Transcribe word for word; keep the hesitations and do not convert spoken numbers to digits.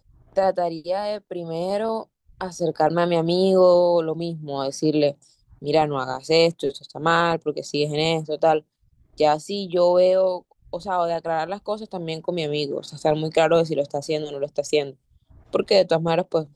trataría de primero acercarme a mi amigo, lo mismo, a decirle, mira, no hagas esto, esto está mal, porque sigues en esto, tal. Ya si yo veo, o sea, o de aclarar las cosas también con mi amigo, o sea, estar muy claro de si lo está haciendo o no lo está haciendo. Porque de todas maneras, pues